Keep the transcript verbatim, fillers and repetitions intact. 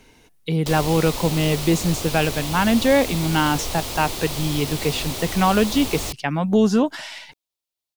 e lavoro come Business Development Manager in una startup di Education Technology che si chiama Busuu.